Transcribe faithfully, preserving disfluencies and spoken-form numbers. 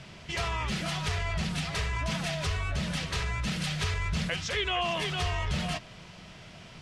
¡El Chino!